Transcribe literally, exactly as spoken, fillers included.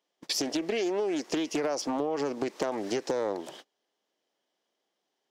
в сентябре, ну и третий раз может быть там где-то